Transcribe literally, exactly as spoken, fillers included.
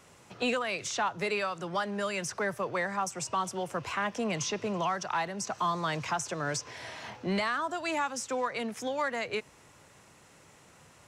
Eagle eight shot video of the one million square foot warehouse responsible for packing and shipping large items to online customers. Now that we have a store in Florida, it